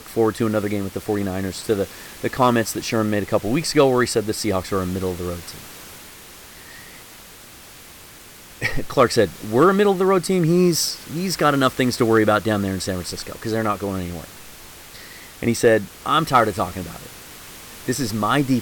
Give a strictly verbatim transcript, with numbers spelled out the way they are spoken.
forward to another game with the 49ers, to the, the comments that Sherman made a couple weeks ago where he said the Seahawks are a middle-of-the-road team. Clark said, we're a middle-of-the-road team. He's He's got enough things to worry about down there in San Francisco because they're not going anywhere. And he said, I'm tired of talking about it. This is my defense.